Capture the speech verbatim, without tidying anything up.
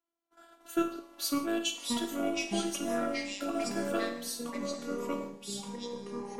Phillips, Magic, Stefan, Schwarzenegger, Phillips, Phillips, Phillips.